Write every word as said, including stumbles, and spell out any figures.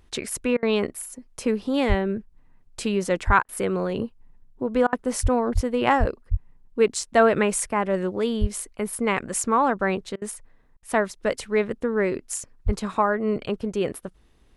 experience to him, to use a trite simile, will be like the storm to the oak, which, though it may scatter the leaves and snap the smaller branches, serves but to rivet the roots and to harden and condense the